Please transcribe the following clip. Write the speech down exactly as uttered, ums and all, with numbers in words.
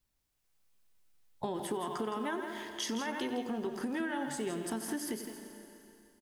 어, 좋아. 그러면 주말 끼고 그럼 너 금요일에 혹시 연차 쓸 수 있어?